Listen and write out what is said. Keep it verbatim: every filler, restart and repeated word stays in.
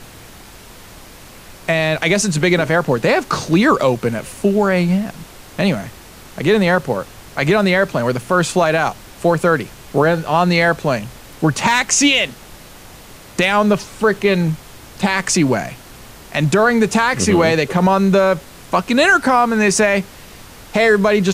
And I guess it's a big enough airport. They have Clear open at four A M Anyway, I get in the airport. I get on the airplane. We're the first flight out, four thirty. We're in, on the airplane. We're taxiing down the frickin' taxiway. And during the taxiway, mm-hmm. they come on the fucking intercom and they say, hey, everybody, just